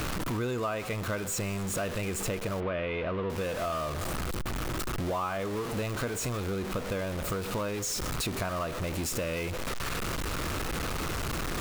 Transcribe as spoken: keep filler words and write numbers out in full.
really like end credit scenes. I think it's taken away a little bit of why the end credit scene was really put there in the first place, to kind of like make you stay